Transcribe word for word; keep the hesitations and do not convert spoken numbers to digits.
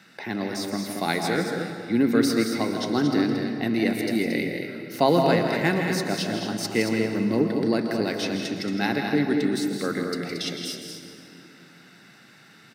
Panelists from Pfizer, University College London, and the F D A, followed by a panel discussion on scaling remote blood collection to dramatically reduce the burden to patients.